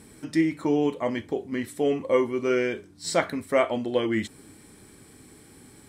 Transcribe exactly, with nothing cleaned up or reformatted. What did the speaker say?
the D chord and me put my thumb over the second fret on the low E.